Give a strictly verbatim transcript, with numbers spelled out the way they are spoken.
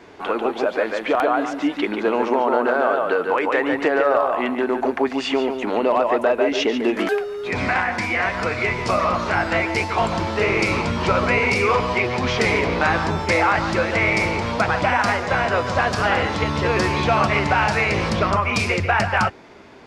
Notre groupe s'appelle Spiral Mystique et nous allons jouer en l'honneur de Brittany Taylor, une de nos compositions. Tu m'en auras fait baver, chienne de vie. Tu m'as mis un collier de force avec des crans poussés. Je vais au pied couché, ma bouffée rationnée. Pas de caresse, un ox, ça serait, chienne de vie, j'en ai bavé, j'en envie les bâtards.